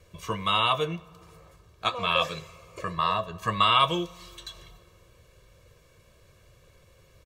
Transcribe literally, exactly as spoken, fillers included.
From Marvin. Up Marvin. Marvin. From Marvin. From Marvel.